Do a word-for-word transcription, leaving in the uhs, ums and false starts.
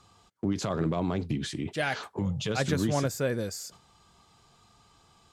Who are we talking about? Mike Busey. Jack, who just I just recent- want to say this.